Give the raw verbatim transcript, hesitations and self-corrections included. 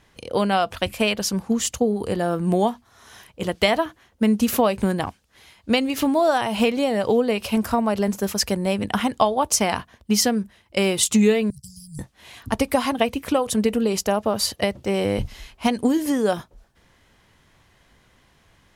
under prædikater som hustru eller mor eller datter, men de får ikke noget navn. Men vi formoder, at Helge eller Oleg, han kommer et eller andet sted fra Skandinavien, og han overtager ligesom øh, styringen. Og det gør han rigtig klogt, som det du læste op også, at øh, han udvider